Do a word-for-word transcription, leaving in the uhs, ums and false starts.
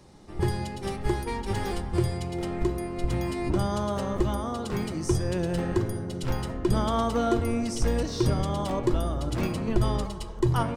Navalise, Navalise, Shablani,